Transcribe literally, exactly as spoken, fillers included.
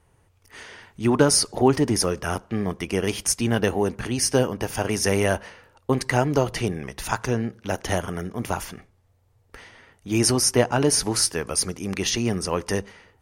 Judas holte die Soldaten und die Gerichtsdiener der Hohenpriester und der Pharisäer und kam dorthin mit Fackeln, Laternen und Waffen. Jesus, der alles wusste, was mit ihm geschehen sollte,